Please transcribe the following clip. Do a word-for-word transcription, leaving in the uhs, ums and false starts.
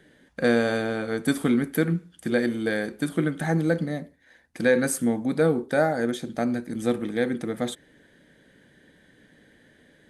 آه تدخل الميد ترم تلاقي ال... تدخل الامتحان اللجنة يعني، تلاقي الناس موجودة وبتاع، يا باشا انت عندك انذار بالغياب، انت ما ينفعش